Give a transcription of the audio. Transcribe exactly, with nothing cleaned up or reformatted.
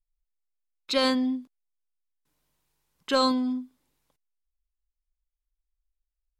真、争。